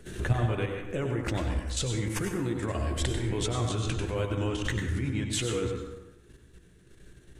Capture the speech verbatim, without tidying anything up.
accommodate every client, so he frequently drives to people's houses to provide the most convenient service.